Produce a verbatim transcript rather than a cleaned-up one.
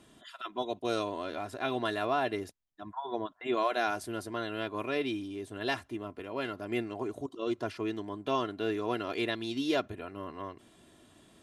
Yo tampoco puedo, hacer- hago malabares. Tampoco, como te digo, ahora hace una semana que no voy a correr y es una lástima, pero bueno, también hoy, justo hoy está lloviendo un montón, entonces digo, bueno, era mi día, pero no, no.